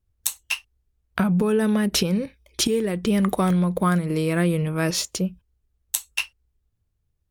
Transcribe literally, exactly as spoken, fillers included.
Abola Martin tye latin kwan ma kwan i Lira University.